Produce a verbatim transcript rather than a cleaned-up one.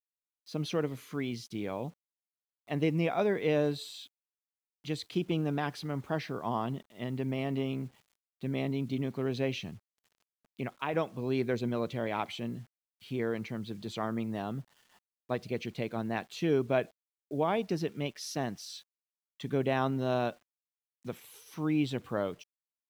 some sort of a freeze deal. And then the other is just keeping the maximum pressure on and demanding demanding denuclearization. You know, I don't believe there's a military option here in terms of disarming them. I'd like to get your take on that too. But why does it make sense to go down the the freeze approach